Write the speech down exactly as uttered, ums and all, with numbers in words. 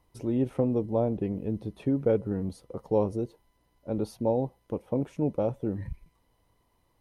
lead from the landing into two bedrooms, a closet, and a small but functional bathroom.